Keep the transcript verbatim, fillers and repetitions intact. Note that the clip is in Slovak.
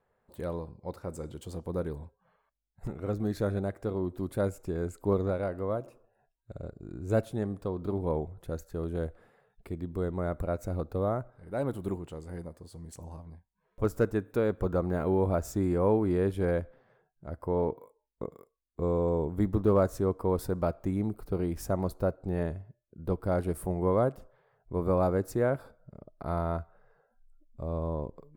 tiaľ odchádzať, že čo sa podarilo. Rozmýšľam, že na ktorú tú časť skôr zareagovať. Začnem tou druhou časťou, že kedy bude moja práca hotová. Dajme tú druhú časť, hej, na to som myslel hlavne. V podstate to je podľa mňa úloha sí í ó, je, že ako o, vybudovať si okolo seba tím, ktorý samostatne dokáže fungovať vo veľa veciach a o,